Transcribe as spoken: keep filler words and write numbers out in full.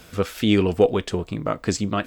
a feel of what we're talking about, because you might